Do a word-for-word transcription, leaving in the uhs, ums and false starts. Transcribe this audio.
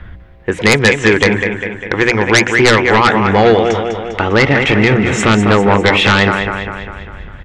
His name is suiting. Everything reeks here of rotten mold. By late afternoon, the sun no longer shines.